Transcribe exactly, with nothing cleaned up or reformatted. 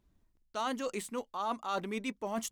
ਤਾਂ ਜੋ ਇਸਨੂੰ ਆਮ ਆਦਮੀ ਦੀ ਪਹੁੰਚ